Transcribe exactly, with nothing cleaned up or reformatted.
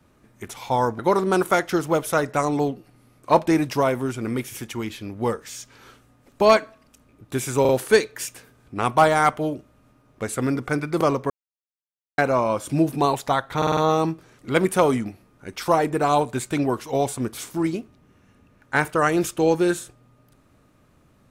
It's horrible. Go to the manufacturer's website, download updated drivers, and it makes the situation worse. But this is all fixed, not by Apple, by some independent developer at uh, smooth mouse dot com. Let me tell you, I tried it out. This thing works awesome. It's free. After I install this,